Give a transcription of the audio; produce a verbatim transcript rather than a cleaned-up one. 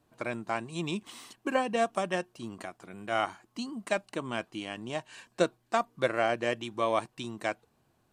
rentan ini berada pada tingkat rendah. Tingkat kematiannya tetap berada di bawah tingkat